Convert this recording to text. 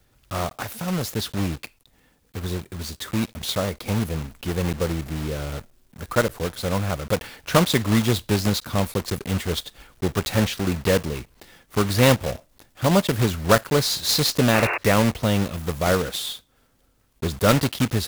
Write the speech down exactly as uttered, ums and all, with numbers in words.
Uh, I found this this week. It was a, it was a tweet. I'm sorry, I can't even give anybody the uh, the credit for it because I don't have it. But Trump's egregious business conflicts of interest were potentially deadly. For example, how much of his reckless, systematic downplaying of the virus was done to keep his